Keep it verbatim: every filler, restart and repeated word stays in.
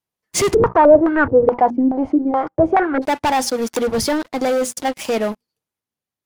Se trataba de una publicación diseñada especialmente para su distribución en el extranjero.